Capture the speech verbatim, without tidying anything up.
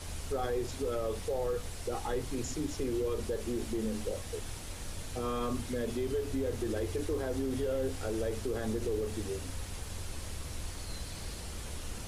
prize uh, for the I P C C work that he's been involved with. Um, David, we are delighted to have you here. I'd like to hand it over to you.